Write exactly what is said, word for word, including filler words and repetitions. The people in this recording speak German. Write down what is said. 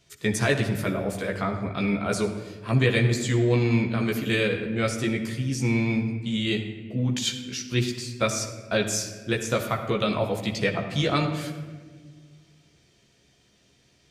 den zeitlichen Verlauf der Erkrankung an. Also haben wir Remissionen, haben wir viele Myasthenie-Krisen, wie gut spricht das als letzter Faktor dann auch auf die Therapie an?